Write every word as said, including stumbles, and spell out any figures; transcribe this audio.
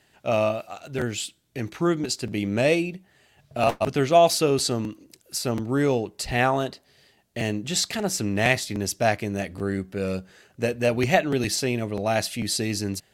Uh, there's improvements to be made, uh, but there's also some some real talent and just kind of some nastiness back in that group uh, that that we hadn't really seen over the last few seasons.